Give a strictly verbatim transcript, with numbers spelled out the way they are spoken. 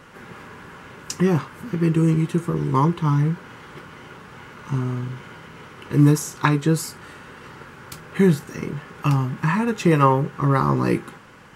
yeah, I've been doing YouTube for a long time. Um, and this, I just, here's the thing. Um, I had a channel around like